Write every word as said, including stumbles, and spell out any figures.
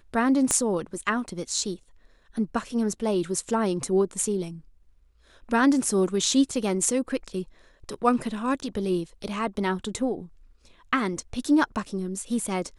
Brandon's sword was out of its sheath, and Buckingham's blade was flying toward the ceiling. Brandon's sword was sheathed again so quickly that one could hardly believe it had been out at all, and, picking up Buckingham's, he said,